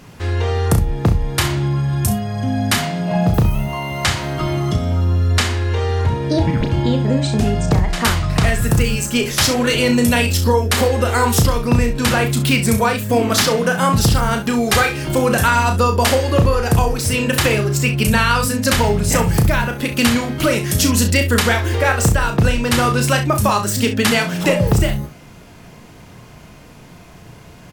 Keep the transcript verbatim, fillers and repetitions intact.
evolution dudes dot com. As the days get shorter and the nights grow colder, I'm struggling through life, two kids and wife on my shoulder. I'm just trying to do right for the eye of the beholder, but I always seem to fail at sticking knives into boulders. So gotta pick a new plan, choose a different route. Gotta stop blaming others like my father skipping out. Then step